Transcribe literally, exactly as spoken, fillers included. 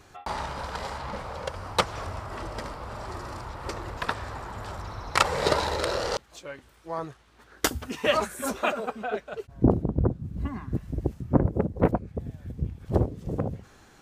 Two, one. Yes! hmm.